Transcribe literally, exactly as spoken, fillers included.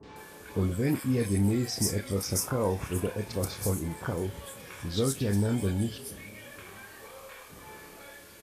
Und wenn ihr dem Nächsten etwas verkauft oder etwas von ihm kauft, sollt ihr einander nicht